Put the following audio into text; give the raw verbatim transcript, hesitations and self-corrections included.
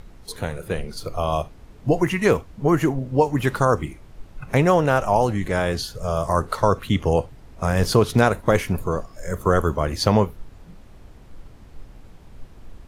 kind of things. Uh, what would you do? What would you, what would your car be? I know not all of you guys uh, are car people, uh, and so it's not a question for for everybody. Some of